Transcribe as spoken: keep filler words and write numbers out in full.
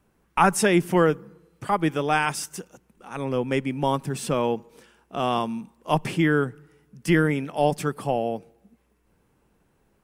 I'd say for probably the last, I don't know, maybe month or so, um, up here during altar call,